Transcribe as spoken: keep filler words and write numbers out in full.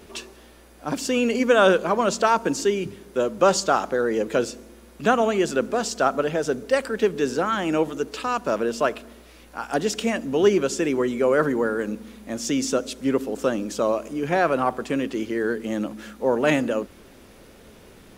I've seen even a, I want to stop and see the bus stop area, because not only is it a bus stop, but it has a decorative design over the top of it. It's like, I just can't believe a city where you go everywhere and, and see such beautiful things. So you have an opportunity here in Orlando.